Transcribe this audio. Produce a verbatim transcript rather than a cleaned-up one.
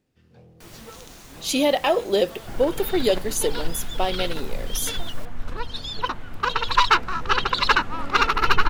She had outlived both of her younger siblings by many years.